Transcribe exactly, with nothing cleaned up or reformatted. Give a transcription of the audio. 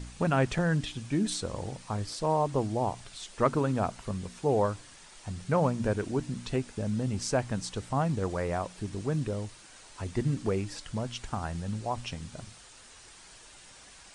When I turned to do so, I saw the lot struggling up from the floor, and knowing that it wouldn't take them many seconds to find their way out through the window, I didn't waste much time in watching them.